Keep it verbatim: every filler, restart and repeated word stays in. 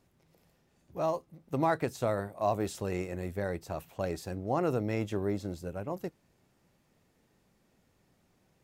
Well, the markets are obviously in a very tough place, and one of the major reasons that I don't think